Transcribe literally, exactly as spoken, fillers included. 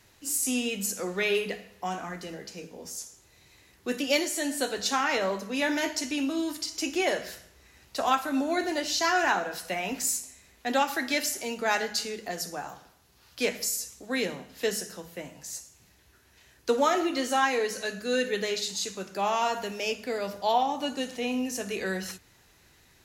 seeds arrayed on our dinner tables. With the innocence of a child, we are meant to be moved to give, to offer more than a shout out of thanks, and offer gifts in gratitude as well. Gifts, real, physical things. The one who desires a good relationship with God, the maker of all the good things of the earth,